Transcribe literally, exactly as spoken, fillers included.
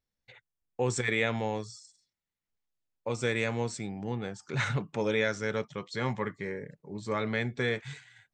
O seríamos, o seríamos inmunes, claro, podría ser otra opción, porque usualmente